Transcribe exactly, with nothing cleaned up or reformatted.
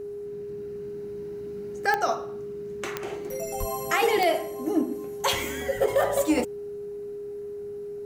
スタート。アイドル、うん、好きです。